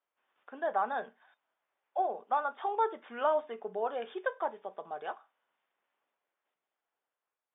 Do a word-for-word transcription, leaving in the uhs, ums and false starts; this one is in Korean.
근데 나는 어 나는 청바지 블라우스 입고 머리에 히즈까지 썼단 말이야.